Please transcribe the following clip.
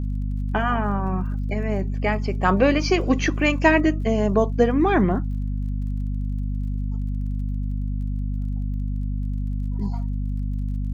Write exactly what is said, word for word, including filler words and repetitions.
Aa, evet gerçekten. Böyle şey uçuk renklerde e, botların var mı?